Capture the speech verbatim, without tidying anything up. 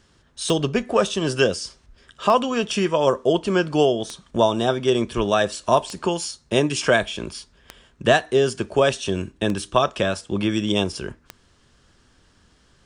So the big question is this: how do we achieve our ultimate goals while navigating through life's obstacles and distractions? That is the question, and this podcast will give you the answer.